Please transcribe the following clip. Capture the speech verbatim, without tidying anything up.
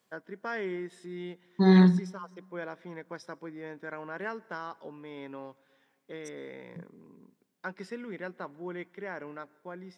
altri paesi, non si sa se poi alla fine questa poi diventerà una realtà o meno. E, anche se lui in realtà vuole creare una coalizione